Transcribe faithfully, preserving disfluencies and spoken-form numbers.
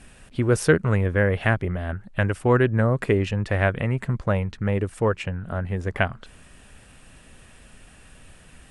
He was certainly a very happy man, and afforded no occasion to have any complaint made of fortune on his account.